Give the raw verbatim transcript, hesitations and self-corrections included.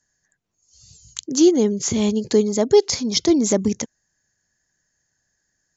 Дин МЦ, никто не забыт, ничто не забыто.